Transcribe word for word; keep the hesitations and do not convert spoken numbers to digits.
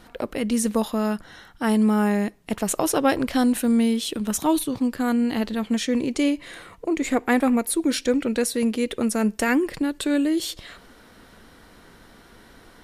ob er diese Woche einmal etwas ausarbeiten kann für mich und was raussuchen kann. Er hatte doch eine schöne Idee und ich habe einfach mal zugestimmt und deswegen geht unser Dank natürlich